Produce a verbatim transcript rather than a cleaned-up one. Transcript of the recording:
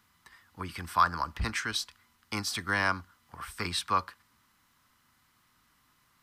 or you can find them on Pinterest, Instagram, or Facebook.